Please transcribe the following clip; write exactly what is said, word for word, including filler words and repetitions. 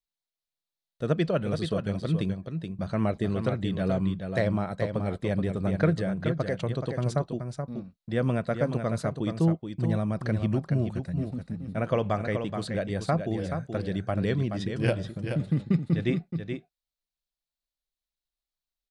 Tetapi itu adalah sesuatu yang penting. yang penting. Bahkan Martin Luther di dalam, di dalam tema atau tema pengertian atau dia tentang kerja, dia pakai contoh tukang sapu. sapu. Dia mengatakan dia tukang sapu itu menyelamatkan hidupmu, katanya. katanya. Karena kalau bangkai tikus nggak dia sapu, ya, terjadi pandemi di situ. Jadi, jadi